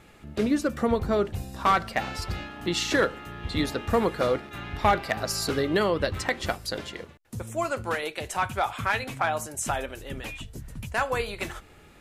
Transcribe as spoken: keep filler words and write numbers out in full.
and use the promo code PODCAST. Be sure to use the promo code PODCAST so they know that TechChop sent you. Before the break, I talked about hiding files inside of an image. That way you can